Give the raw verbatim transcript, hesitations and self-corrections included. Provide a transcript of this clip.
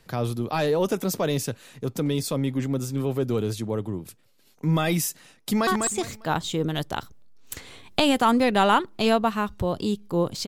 Caso do... Ah, outra transparência. Eu também sou amigo de uma das desenvolvedoras de Wargroove. Mas... Que mais, mais, cirka tjue minutter. Jeg heter Annbjørg Dahlen. Jeg jobber her på I K